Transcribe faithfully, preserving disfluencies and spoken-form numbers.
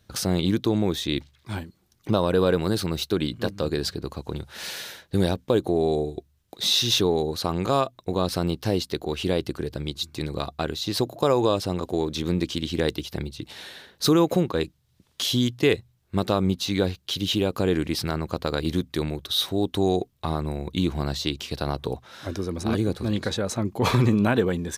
たくさんいると思うし、はい、まあ我々もねその一人だったわけですけど、過去には。でもやっぱりこう師匠さんが小川さんに対してこう開いてくれた道っていうのがあるし、そこから小川さんがこう自分で切り開いてきた道、それを今回聞いてまた道が切り開かれるリスナーの方がいるって思うと、相当あのいいお話聞けたなと。ありがとうございます。ありがとうございます。何かしら参考になればいいんです